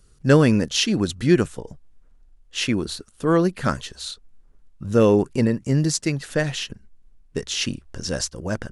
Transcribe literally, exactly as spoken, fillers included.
knowing that she was beautiful. She was thoroughly conscious, though in an indistinct fashion, that she possessed a weapon.